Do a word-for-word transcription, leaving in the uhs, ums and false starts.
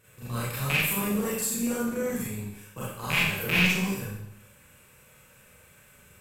I can't find legs to be unnerving, but I never enjoy them.